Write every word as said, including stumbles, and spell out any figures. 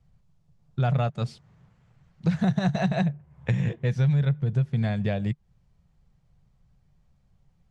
Las ratas. Eso es mi respeto final, ya, listo.